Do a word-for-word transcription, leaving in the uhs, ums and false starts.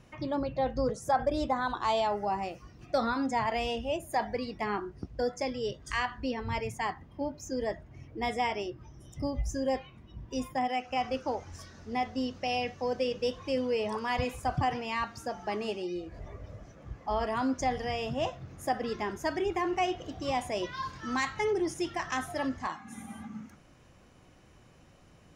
Kilometre दूर सबरी धाम आया हुआ है। तो हम जा रहे हैं सबरी धाम। तो चलिए आप भी हमारे साथ खूबसूरत नज़ारे, खूबसूरत इस तरह का देखो नदी, पेड़ पौधे देखते हुए हमारे सफ़र में आप सब बने रहिए। और हम चल रहे हैं सबरी धाम। सबरी धाम का एक इतिहास है। मातंग ऋषि का आश्रम था।